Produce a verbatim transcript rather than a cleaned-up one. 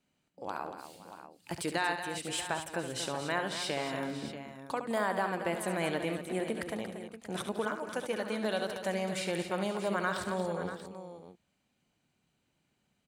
וואו, את יודעת, יש משפט כזה שאומר שכל בני האדם הם בעצם הילדים, ילדים קטנים. אנחנו כולנו קצת ילדים וילדות קטנים, שלפעמים גם אנחנו